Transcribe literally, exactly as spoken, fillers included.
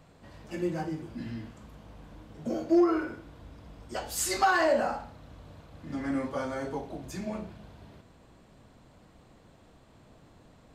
Et bien, regardez-nous. Gomboul, il y a six mailles là. Non, mais nous parlons de l'époque Coupe du Monde.